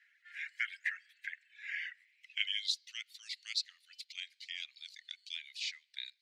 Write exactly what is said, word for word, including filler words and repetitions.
That interesting thing. And his first press conference played the piano. I think I played a Chopin.